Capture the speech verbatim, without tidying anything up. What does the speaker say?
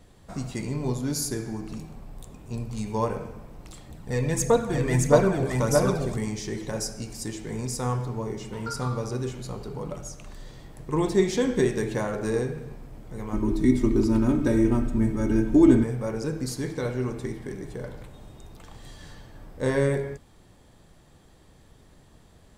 که این موضوع سه‌بعدی، این دیواره، نسبت به محور مختصات که به این شکل هست، ایکسش به این سمت، وایش به این سمت و زدش به سمت بالا است، روتیشن پیدا کرده. اگر من روتیت رو بزنم دقیقاً تو محور حول محور زد بیست و یک درجه روتیت پیدا کرده.